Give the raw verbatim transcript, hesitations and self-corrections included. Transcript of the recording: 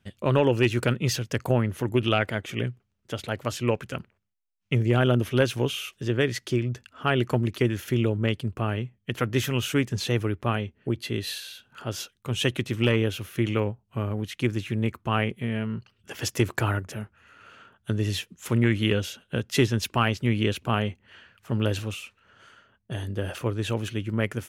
On all of these, you can insert a coin for good luck, actually, just like Vasilopita. In the island of Lesbos, there's a very skilled, highly complicated philo making pie, a traditional sweet and savory pie, which is has consecutive layers of philo, uh, which give the unique pie um, the festive character. And this is for New Year's, uh, cheese and spice New Year's pie from Lesbos. And uh, for this, obviously, you make the